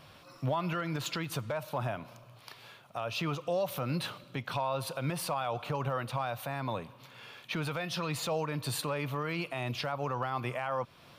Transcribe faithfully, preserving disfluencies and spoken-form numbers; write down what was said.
wandering the streets of Bethlehem. Uh, she was orphaned because a missile killed her entire family. She was eventually sold into slavery and traveled around the Arab